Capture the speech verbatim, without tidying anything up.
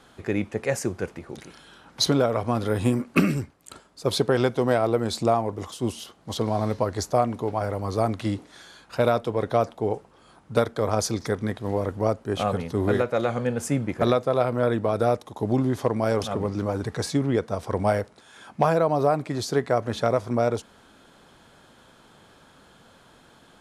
करीब तक कैसे उतरती होगी? बिस्मिल्लाहिर्रहमानिर्रहीम। सबसे पहले तो मैं आलम इस्लाम और बिलखुसूस मुसलमानान पाकिस्तान को माह रमज़ान की खैरात व बरक़ात को दर्क और हासिल करने की मुबारकबाद पेश करते हुए अल्लाह ताला हमें नसीब भी करे, अल्लाह ताला हमारी इबादत को कबूल भी फरमाए और उसके बदले में अजर कसीर भी अता फरमाए। माह रमज़ान की जिस तरह का आपने इशारा फरमाया